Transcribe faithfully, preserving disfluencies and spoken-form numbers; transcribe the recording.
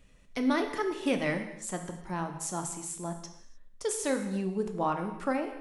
Am I come hither, said the proud saucy slut, to serve you with water, pray?